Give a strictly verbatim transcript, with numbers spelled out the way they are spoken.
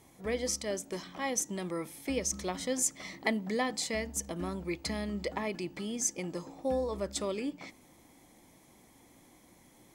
registers the highest number of fierce clashes and bloodsheds among returned I D Ps in the whole of Acholi,